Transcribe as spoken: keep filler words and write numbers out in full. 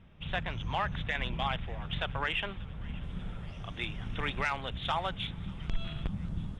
Seconds mark, standing by for separation of the three groundlet solids.